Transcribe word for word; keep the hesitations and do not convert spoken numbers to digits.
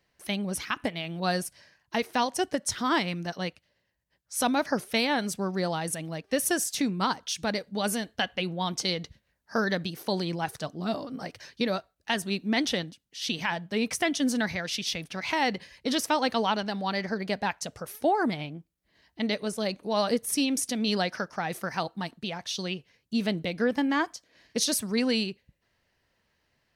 thing was happening was I felt at the time that like some of her fans were realizing like this is too much, but it wasn't that they wanted her to be fully left alone. Like, you know, as we mentioned, she had the extensions in her hair. She shaved her head. It just felt like a lot of them wanted her to get back to performing. And it was like, well, it seems to me like her cry for help might be actually even bigger than that. It's just really